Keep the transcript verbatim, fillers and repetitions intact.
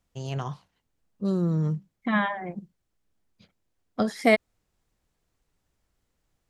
นี้เนาะอืมใช่โอเค